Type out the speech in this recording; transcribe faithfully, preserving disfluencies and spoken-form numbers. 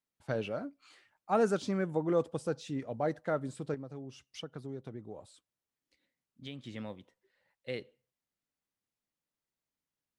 aferze, ale zacznijmy w ogóle od postaci Obajtka, więc tutaj Mateusz przekazuje tobie głos. Dzięki, Ziemowit.